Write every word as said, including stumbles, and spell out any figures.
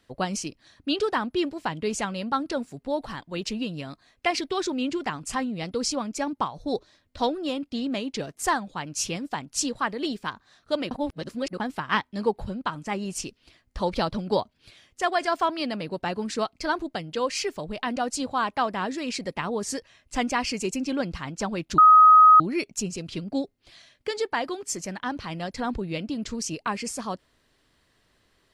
有关系。民主党并不反对向联邦政府拨款维持运营，但是多数民主党参议员都希望将保护童年抵美者暂缓遣返计划的立法和美国的付款法案能够捆绑在一起，投票通过。在外交方面呢，美国白宫说，特朗普本周是否会按照计划到达瑞士的达沃斯参加世界经济论坛，将会逐日进行评估。根据白宫此前的安排呢，特朗普原定出席二十四号